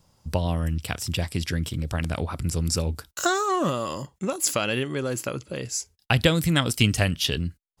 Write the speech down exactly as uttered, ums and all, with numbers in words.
bar and Captain Jack is drinking. Apparently that all happens on Zog. Oh, that's fun. I didn't realise that was base. I don't think that was the intention.